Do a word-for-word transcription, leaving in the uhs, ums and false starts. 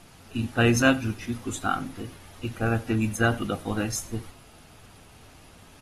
Il paesaggio circostante è caratterizzato da foreste.